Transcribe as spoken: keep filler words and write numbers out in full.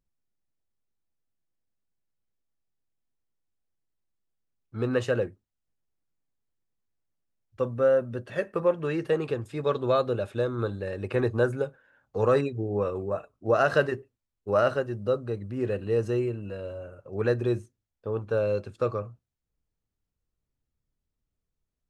منة شلبي. طب بتحب برضو ايه تاني؟ كان في برضو بعض الافلام اللي اللي كانت نازله قريب و... و... واخدت واخدت ضجه كبيره، اللي هي زي ال- ولاد رزق، لو انت تفتكر.